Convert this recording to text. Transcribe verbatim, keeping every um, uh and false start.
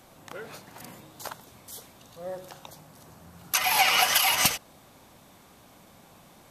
Mark.